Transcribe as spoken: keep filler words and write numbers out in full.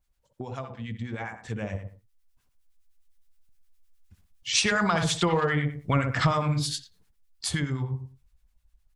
will help you do that today. Share my story when it comes to